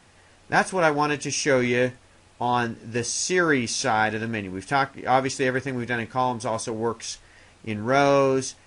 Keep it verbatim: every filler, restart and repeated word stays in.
That's what I wanted to show you on the series side of the menu. We've talked, obviously everything we've done in columns also works in rows.